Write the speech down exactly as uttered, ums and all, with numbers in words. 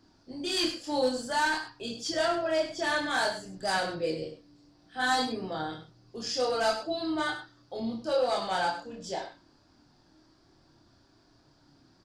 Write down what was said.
ndifuza ikirahure cy'amazi bwa mbere hanyuma ushobora kumpa umutobe wa marakuja.